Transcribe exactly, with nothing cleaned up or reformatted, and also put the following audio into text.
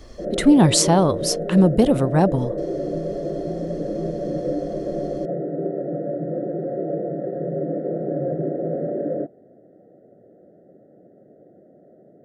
Between ourselves, I'm a bit of a rebel.